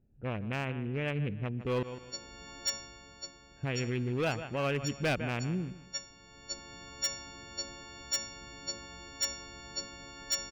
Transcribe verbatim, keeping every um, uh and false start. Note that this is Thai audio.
ก่อนหน้านี้ก็ยังเห็นทำตัวใครจะไปรู้อะว่าเราจะคิดแบบนั้น